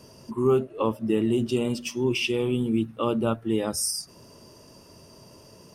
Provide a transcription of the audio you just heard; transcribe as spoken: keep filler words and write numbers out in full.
Growth of the legends through sharing with other players.